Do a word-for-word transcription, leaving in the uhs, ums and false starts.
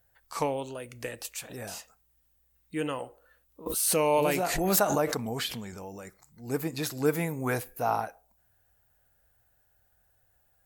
called like death threat. Yeah. You know, so what like was that, what was that like emotionally though? Like living, just living with that.